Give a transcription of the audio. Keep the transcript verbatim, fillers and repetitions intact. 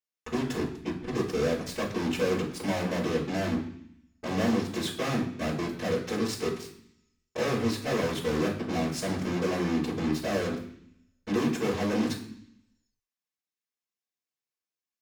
treated with the extraterritorial small body of man, and one was described by these characteristics. All his fellows will recognize something belonging to themselves, and each will have an